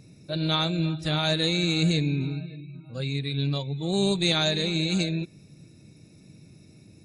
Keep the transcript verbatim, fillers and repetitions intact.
أنعمت عليهم غير المغضوب عليهم